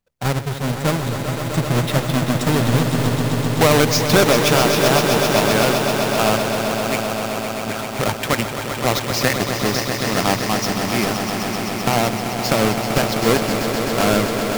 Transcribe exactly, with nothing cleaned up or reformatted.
Artificial intelligence, particularly ChatGPT, isn't it? Well, it's turbocharged our portfolio. Um, we're up twenty plus percent in the first two and a half months of the year. Um, so that's working. Uh,